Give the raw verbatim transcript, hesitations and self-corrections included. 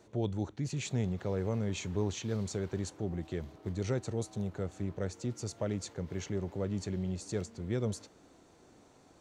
По двухтысячные Николай Иванович был членом Совета Республики. Поддержать родственников и проститься с политиком пришли руководители министерств и ведомств,